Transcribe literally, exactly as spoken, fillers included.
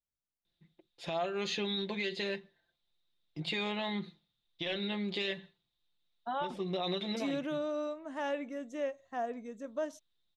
Sarhoşum bu gece, içiyorum gönlümce. Ah, Nasıldı, anladın değil mi hangisini? içiyorum her gece her gece baş.